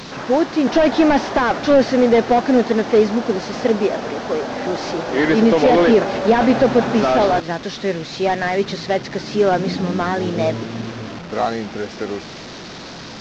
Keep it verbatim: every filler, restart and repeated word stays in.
Putin, čovjek ima stav. Čuo sam i da je pokrenuto na Facebooku da se Srbija pripoji Rusiji. Inicijativa. Ja bi to potpisala. Zato što je Rusija najveća svetska sila, mi smo mali i nebitni. Brani interese Rusije.